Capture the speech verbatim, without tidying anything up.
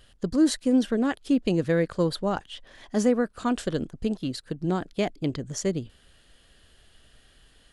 The Blueskins were not keeping a very close watch, as they were confident the Pinkies could not get into the city.